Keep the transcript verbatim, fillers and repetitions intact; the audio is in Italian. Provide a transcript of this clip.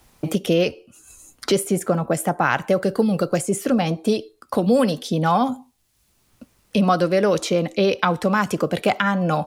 che gestiscono questa parte, o che comunque questi strumenti comunichino in modo veloce e automatico, perché hanno